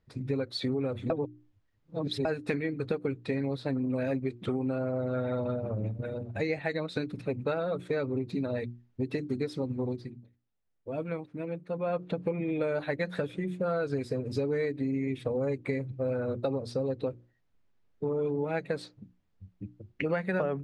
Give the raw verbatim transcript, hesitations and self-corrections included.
تدي لك سيولة في الأول. بعد التمرين بتاكل تاني مثلا علبة تونة، آه، أي حاجة مثلا أنت تحبها فيها بروتين عادي، بتدي جسمك بروتين. وقبل ما تنام أنت بقى بتاكل حاجات خفيفة زي ز- زبادي، فواكه، آه، طبق سلطة، و- وهكذا. يبقى كده. طيب